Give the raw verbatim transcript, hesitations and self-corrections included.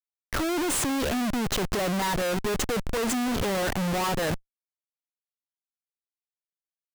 Clear the sea and beach of dead matter which would poison the air and water.